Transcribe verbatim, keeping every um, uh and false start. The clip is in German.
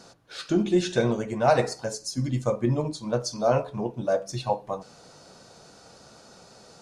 Stündlich stellen Regional-Express-Züge die Verbindung zum nationalen Knoten Leipzig Hbf.